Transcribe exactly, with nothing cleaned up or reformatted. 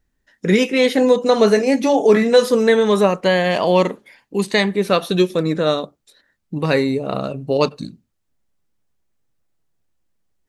Recreation में उतना मजा नहीं है जो ओरिजिनल सुनने में मजा आता है, और उस टाइम के हिसाब से जो फनी था। भाई यार बहुत।